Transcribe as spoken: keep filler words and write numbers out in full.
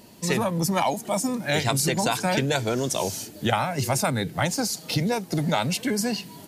Müssen wir, müssen wir aufpassen. Äh, ich hab's dir gesagt, Kinder hören uns auf. Ja, ich weiß ja nicht. Meinst du, Kinder drücken anstößig?